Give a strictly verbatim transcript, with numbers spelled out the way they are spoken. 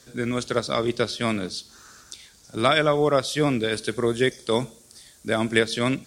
de nuestras habitaciones. La elaboración de este proyecto de ampliación